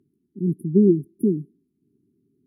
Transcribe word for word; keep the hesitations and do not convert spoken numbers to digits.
ett vete.